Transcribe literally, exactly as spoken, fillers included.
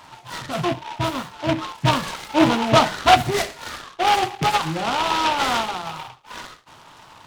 Opa, opa, opa, ya.